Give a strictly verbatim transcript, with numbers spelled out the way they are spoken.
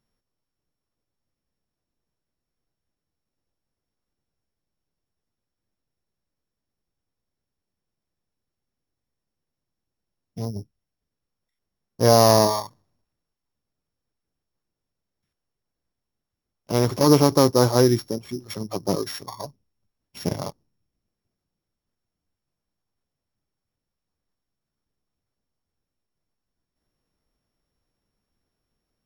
مم. يا يعني كنت عايز اشوت اوت اي هايلي ستانفيلد عشان بحبها قوي الصراحة. بس يعني